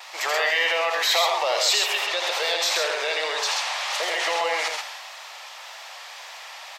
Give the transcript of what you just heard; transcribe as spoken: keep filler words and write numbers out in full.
Drag it out or something, but see if you can get the band started anyways. I'm gonna go in